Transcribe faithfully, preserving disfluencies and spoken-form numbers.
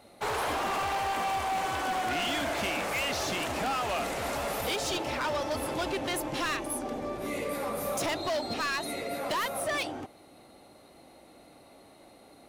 Yuki Ishikawa. Ishikawa, let's look at this pass. Tempo pass. That's a